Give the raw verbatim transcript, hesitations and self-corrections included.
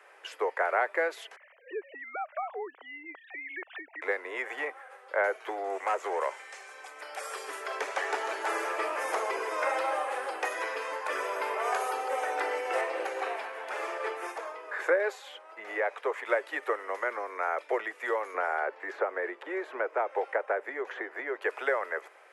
στο Καράκας, λένε οι ίδιοι, ε, του Μαδούρο. Χθες η ακτοφυλακή των Ηνωμένων Πολιτειών της Αμερικής, μετά από καταδίωξη δύο και πλέον